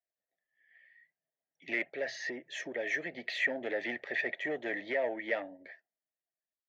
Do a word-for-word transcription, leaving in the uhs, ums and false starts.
Il est placé sous la juridiction de la ville-préfecture de Liaoyang.